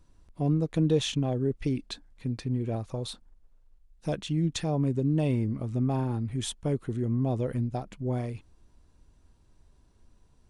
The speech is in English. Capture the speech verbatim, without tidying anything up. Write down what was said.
"On the condition, I repeat," continued Athos, "that you tell me the name of the man who spoke of your mother in that way."